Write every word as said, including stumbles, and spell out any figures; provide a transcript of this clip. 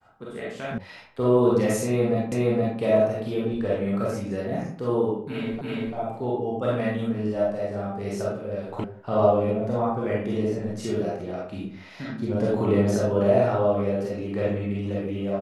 कुछ एक्स्ट्रा। तो जैसे मैं कह रहा था कि अभी गर्मियों का सीज़न है, तो एक एक आपको ओपन मेन्यू मिल जाता है जहाँ पे सब अ, खुल हवा वगैरह, मतलब वहाँ पे वेंटिलेशन अच्छी हो जाती है आपकी, कि मतलब खुले में सब हो रहा है, हवा वगैरह चल रही है, गर्मी भी नहीं लग रही है